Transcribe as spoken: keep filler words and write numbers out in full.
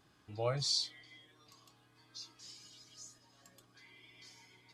boys